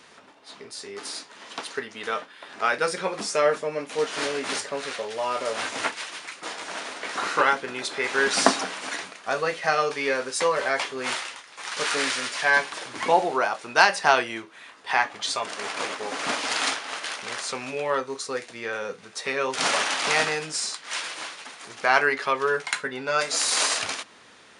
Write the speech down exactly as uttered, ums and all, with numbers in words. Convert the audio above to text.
As you can see, it's it's pretty beat up. Uh, it doesn't come with the styrofoam, unfortunately. It just comes with a lot of crap and newspapers. I like how the uh, the seller actually put things intact, bubble wrap them. That's how you package something, people. And some more. It looks like the uh, the tails, like cannons. The battery cover, pretty nice.